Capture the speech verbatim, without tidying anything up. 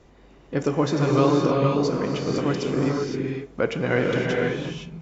If the horse is unwell, the animal is arranged for the horse to receive veterinary attention.